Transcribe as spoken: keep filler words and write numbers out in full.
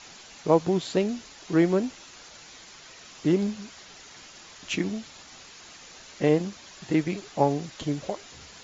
Robusen, Raymond, Lim Chew, and David Ong Kim Huat.